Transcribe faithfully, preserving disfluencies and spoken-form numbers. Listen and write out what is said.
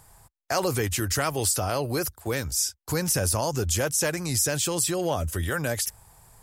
Elevate your travel style with Quince. Quince has all the jet-setting essentials you'll want for your next